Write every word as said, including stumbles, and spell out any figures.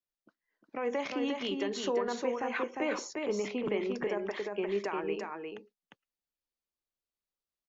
Roeddech chi i gyd yn sôn am bethau hapus cyn i chi fynd gyda bechgyn i dalu.